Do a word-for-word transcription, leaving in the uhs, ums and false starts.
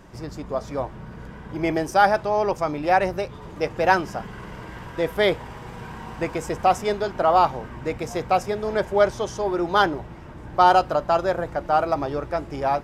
difícil situación. Y mi mensaje a todos los familiares es de, de esperanza, de fe, de que se está haciendo el trabajo, de que se está haciendo un esfuerzo sobrehumano para tratar de rescatar la mayor cantidad